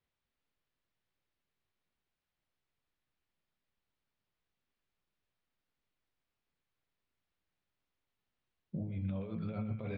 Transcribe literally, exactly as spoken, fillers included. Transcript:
Uy, no, la- me parece